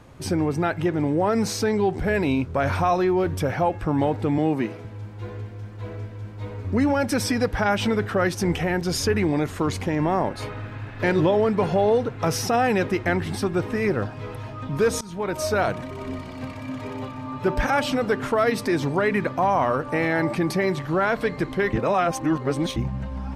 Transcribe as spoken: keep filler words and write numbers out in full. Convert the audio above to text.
Jackson was not given one single penny by Hollywood to help promote the movie. We went to see The Passion of the Christ in Kansas City when it first came out. And lo and behold, a sign at the entrance of the theater. This is what it said. The Passion of the Christ is rated R and contains graphic depictions.